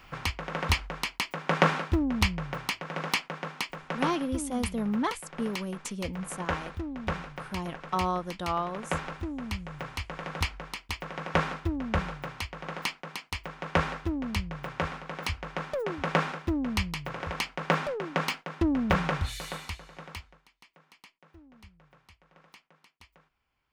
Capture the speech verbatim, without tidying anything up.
Raggedy says there must be a way to get inside, cried all the dolls.